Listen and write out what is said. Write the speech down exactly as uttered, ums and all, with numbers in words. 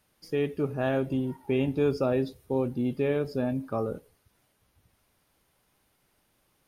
He is said to have the painter's eyes for details and color.